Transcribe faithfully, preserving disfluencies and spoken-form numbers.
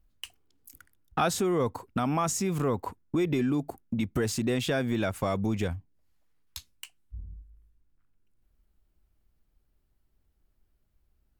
Aso Rock na massive rock wey dey look di presidential villa for Abuja.